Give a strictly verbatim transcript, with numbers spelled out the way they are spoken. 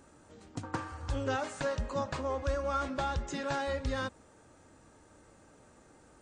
Ngase koko bwe wambatira ebya